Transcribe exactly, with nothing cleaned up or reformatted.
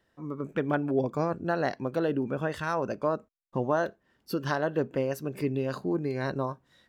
มันเป็นมันวัวก็นั่นแหละมันก็เลยดูไม่ค่อยเข้าแต่ก็ผมว่าสุดท้ายแล้ว The Best มันคือเนื้อคู่เนื้อเนาะ